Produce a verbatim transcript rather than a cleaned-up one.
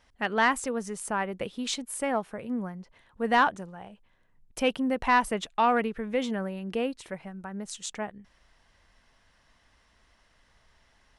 At last it was decided that he should sail for England without delay, taking the passage already provisionally engaged for him by Mister Stretton.